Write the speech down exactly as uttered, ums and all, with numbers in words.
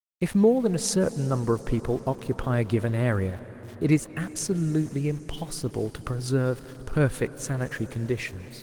If more than a certain number of people occupy a given area, it is absolutely impossible to preserve perfect sanitary conditions.